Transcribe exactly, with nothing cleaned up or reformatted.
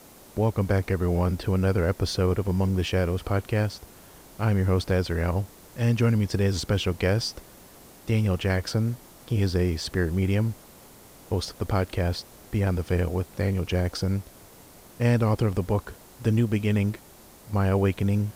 Welcome back, everyone, to another episode of Among the Shadows podcast. I'm your host, Azrael, and joining me today is a special guest, Daniel Jackson. He is a spirit medium, host of the podcast Beyond the Veil with Daniel Jackson, and author of the book The New Beginning, My Awakening